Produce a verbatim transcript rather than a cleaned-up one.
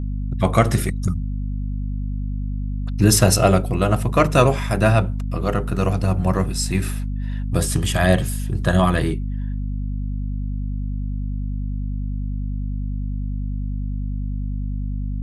فكرت في ايه؟ كنت لسه هسألك والله، انا فكرت اروح دهب، اجرب كده اروح دهب مرة في الصيف. بس مش عارف انت ناوي على ايه.